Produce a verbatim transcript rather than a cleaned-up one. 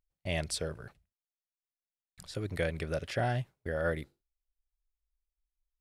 and server. So we can go ahead and give that a try. We are already